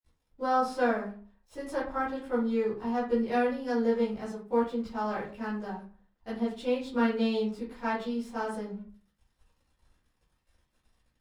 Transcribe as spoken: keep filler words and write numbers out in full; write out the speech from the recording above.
Well, sir, since I parted from you, I have been earning a living as a fortune teller at Kanda, and have changed my name to Kaji Sazin.